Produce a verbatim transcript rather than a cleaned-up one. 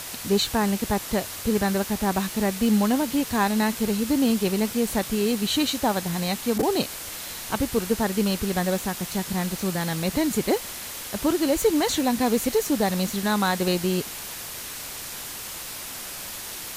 දේශපාලනික පැත්ත පිළිබඳව කතා බහ කරද්දී මොන වගේ කාරණා කෙරෙහිද මේ ගෙවිලා ගිය සතියේ විශේෂිත අවධානයක් යොමු වුණේ? අපි පුරුදු පරිදි මේ පිළිබඳව සාකච්ඡා කරන්න සූදානම් මෙතෙන් සිට පුරුදු ලෙසින්ම ශ්‍රී ලංකාවේ සිට සූදානම් සිටින මාධ්‍යවේදී